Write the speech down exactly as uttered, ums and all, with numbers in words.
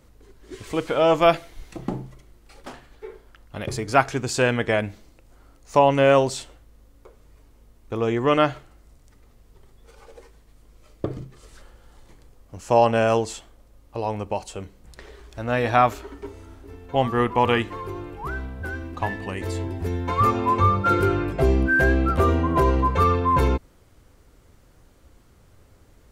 Flip it over, and it's exactly the same again. Four nails below your runner, and four nails along the bottom. And there you have one brood body complete.